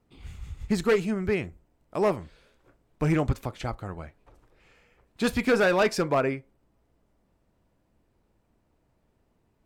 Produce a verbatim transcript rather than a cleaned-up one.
He's a great human being. I love him. But he don't put the fucking shop card away. Just because I like somebody